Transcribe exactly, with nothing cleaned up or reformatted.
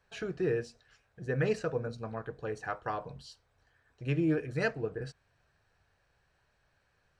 The truth is, is that many supplements in the marketplace have problems. To give you an example of this,